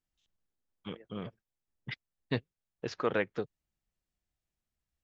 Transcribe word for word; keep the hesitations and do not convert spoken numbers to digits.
Mm, mm. Es correcto.